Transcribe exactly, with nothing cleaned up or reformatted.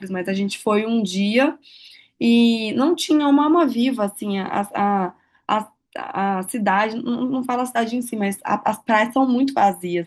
mas a gente foi um dia e não tinha uma alma viva, assim, a, a, a, a cidade, não, não falo a cidade em si, mas a- as praias são muito vazias.